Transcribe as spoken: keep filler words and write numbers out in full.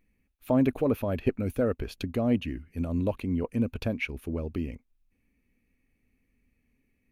Find a qualified hypnotherapist to guide you in unlocking your inner potential for well-being.